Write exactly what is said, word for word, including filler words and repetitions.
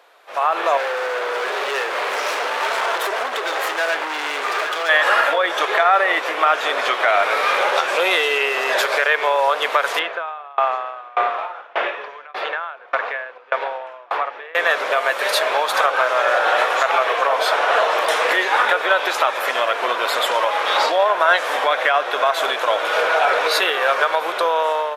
Palla o niente? A questo punto del finale di stagione vuoi giocare e ti immagini di giocare? Noi giocheremo ogni partita come una finale perché dobbiamo far bene e dobbiamo metterci in mostra per, per l'anno prossimo. Che campionato è stato finora quello del Sassuolo? Buono ma anche con qualche alto e basso di troppo? Sì, abbiamo avuto